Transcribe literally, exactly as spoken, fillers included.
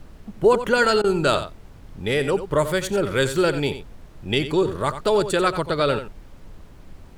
పోట్లాడాలనుందా? నేను ప్రొఫెషనల్ రెజ్లర్ని. నీకు రక్తం వచ్చేలా కొట్టగలను.